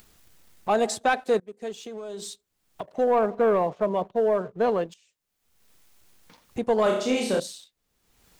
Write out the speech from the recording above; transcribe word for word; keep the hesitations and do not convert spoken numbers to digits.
Unexpected because she was a poor girl from a poor village. People like Jesus